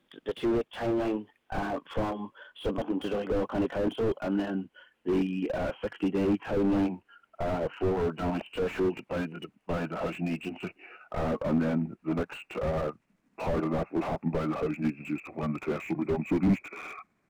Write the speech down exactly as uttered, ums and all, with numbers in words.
the two-week timeline uh, from submitting to Donegal County Council, and then the uh, sixty-day timeline uh, for damage threshold by the by the housing agency, uh, and then the next uh, part of that will happen by the housing agency as to when the tests will be done. So these